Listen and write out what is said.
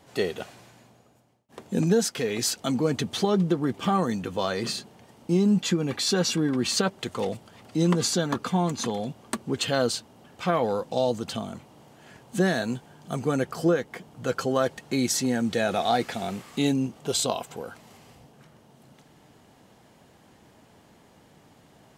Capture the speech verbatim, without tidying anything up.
data. In this case, I'm going to plug the repowering device into an accessory receptacle in the center console, which has power all the time. Then I'm going to click the Collect A C M Data icon in the software.